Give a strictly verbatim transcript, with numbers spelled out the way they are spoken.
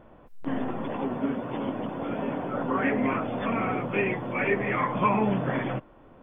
Bring my son, big baby, I'm hungry.